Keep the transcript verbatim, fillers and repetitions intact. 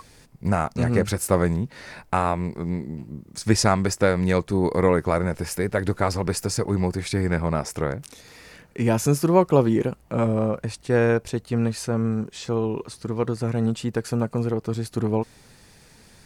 na nějaké mm-hmm. představení a vy sám byste měl tu roli klarinetisty, tak dokázal byste se ujmout ještě jiného nástroje? Já jsem studoval klavír. Uh, ještě předtím, než jsem šel studovat do zahraničí, tak jsem na konzervatoři studoval